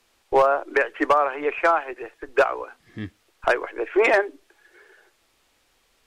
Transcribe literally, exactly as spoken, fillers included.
وباعتبارها هي شاهدة في الدعوة. هاي وحدة. اثنين،